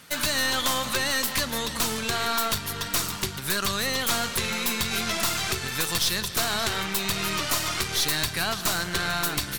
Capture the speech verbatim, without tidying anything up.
ועובד כמו כולם ורואה עתיד וחושב תמיד שהכוונה